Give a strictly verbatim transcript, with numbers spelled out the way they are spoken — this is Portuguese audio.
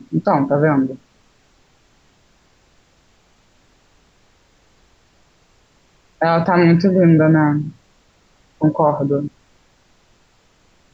Então, tá vendo? Ela tá muito linda, né? Concordo.